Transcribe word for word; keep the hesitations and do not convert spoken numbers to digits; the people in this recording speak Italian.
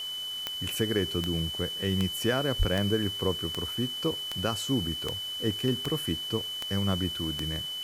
Il segreto dunque è iniziare a prendere il proprio profitto da subito e che il profitto è un'abitudine